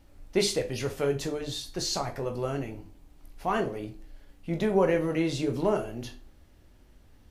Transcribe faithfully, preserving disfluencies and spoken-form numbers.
This step is referred to as the cycle of learning. Finally, you do whatever it is you've learned,